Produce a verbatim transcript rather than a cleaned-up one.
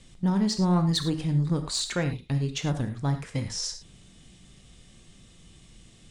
Not as long as we can look straight at each other like this.